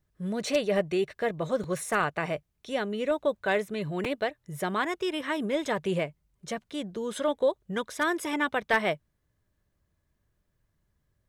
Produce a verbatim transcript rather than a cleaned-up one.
मुझे यह देख कर बहुत गुस्सा आता है कि अमीरों को कर्ज में होने पर ज़मानती रिहाई मिल जाती है, जबकि दूसरों को नुकसान सहना पड़ता है।